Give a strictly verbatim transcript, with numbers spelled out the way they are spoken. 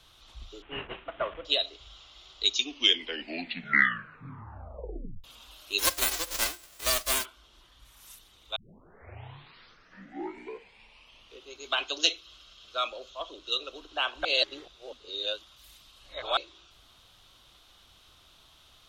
từ khi dịch bắt đầu xuất hiện thì, thì chính quyền thành phố Hồ Chí Minh thì rất là sốt sắng, lo toan. Cái, cái, cái ban chống dịch do một ông phó thủ tướng là Vũ Đức Đam cũng nghe thì nói